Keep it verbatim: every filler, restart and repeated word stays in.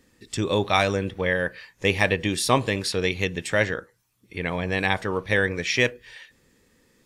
to Oak Island where they had to do something, so they hid the treasure, you know, and then after repairing the ship,